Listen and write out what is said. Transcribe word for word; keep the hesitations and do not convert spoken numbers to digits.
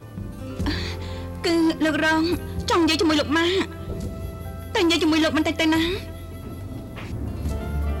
Cứ lực rong trong dây cho mùi lục má. Tên dây cho mùi lục mình tay tay nắng.